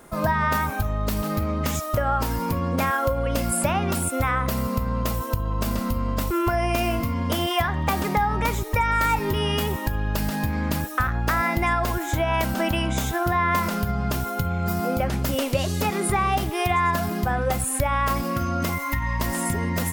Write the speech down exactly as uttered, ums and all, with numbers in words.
Что на улице весна. Мы ее так долго ждали, а она уже пришла. Легкий ветер заиграл в волосах,